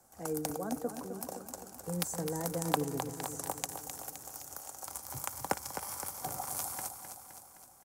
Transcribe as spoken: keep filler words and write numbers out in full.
I want to cook ensaladang dilis.